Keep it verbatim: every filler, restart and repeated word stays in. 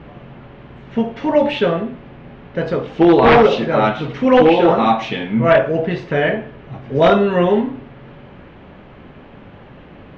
full, full option. That's a full, full option. Yeah, full, full option. option. Right, 오피스텔, one room,